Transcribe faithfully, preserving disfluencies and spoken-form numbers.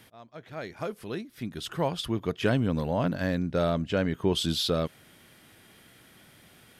Um, okay, hopefully, fingers crossed, we've got Jamie on the line. And um, Jamie, of course, is... Uh